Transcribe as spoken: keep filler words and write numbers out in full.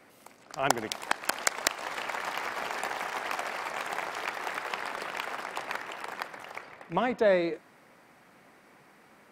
I'm going to. My day